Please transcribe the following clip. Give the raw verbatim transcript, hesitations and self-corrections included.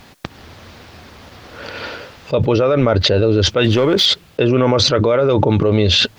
La posada en marxa dels espais joves és una mostra clara del compromís